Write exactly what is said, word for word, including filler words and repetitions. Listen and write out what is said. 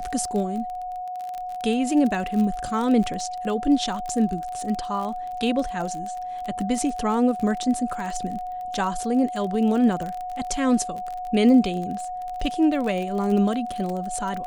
Gascoigne, gazing about him with calm interest at open shops and booths and tall, gabled houses, at the busy throng of merchants and craftsmen, jostling and elbowing one another, at townsfolk, men and dames, picking their way along the muddy kennel of a sidewalk.